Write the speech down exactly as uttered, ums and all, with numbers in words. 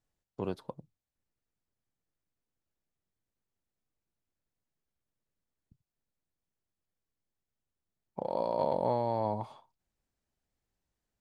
それとか。ああ。